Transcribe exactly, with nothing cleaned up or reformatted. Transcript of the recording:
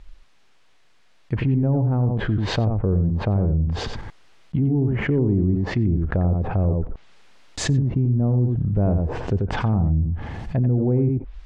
If you know how to suffer in silence, you will surely receive God's help, since He knows best the time and the way